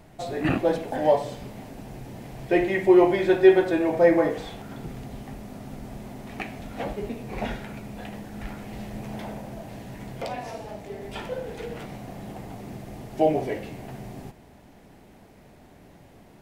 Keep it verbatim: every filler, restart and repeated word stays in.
that you placed before us. Thank you for your Visa debits and your pay waves. Formal thank you.